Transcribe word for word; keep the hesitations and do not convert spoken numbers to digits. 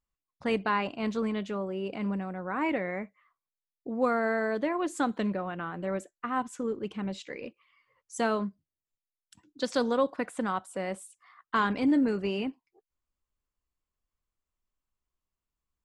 played by Angelina Jolie and Winona Ryder, were, there was something going on. There was absolutely chemistry. So just a little quick synopsis. Um, in the movie,